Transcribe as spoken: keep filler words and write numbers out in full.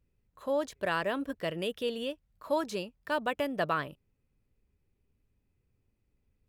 खोज प्रारंभ करने के लिए खोजें का बटन दबाएँ।